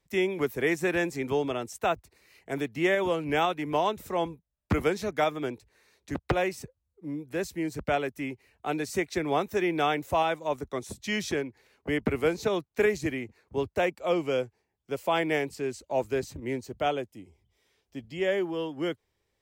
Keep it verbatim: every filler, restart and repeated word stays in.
with residents in Wolmaranstad, and the D A will now demand from provincial government to place this municipality under section one thirty-nine point five of the Constitution, where provincial treasury will take over the finances of this municipality. The D A will work